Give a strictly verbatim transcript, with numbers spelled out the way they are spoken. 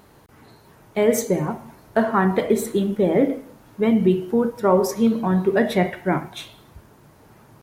Elsewhere, a hunter is impaled when Bigfoot throws him onto a jacked branch.